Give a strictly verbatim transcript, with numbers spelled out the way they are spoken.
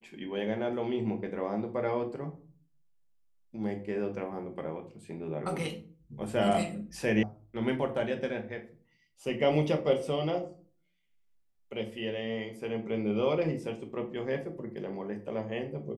y voy a ganar lo mismo que trabajando para otro, me quedo trabajando para otro, sin duda Ok, alguna. O ok. sea, sería, no me importaría tener jefe. Sé que a muchas personas prefieren ser emprendedores y ser su propio jefe porque le molesta a la gente, pues